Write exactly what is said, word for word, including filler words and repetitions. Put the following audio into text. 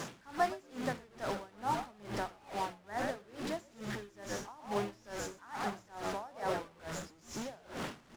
Companies interpreted were not commented on whether wages increases or bonuses are in store for their workers this year.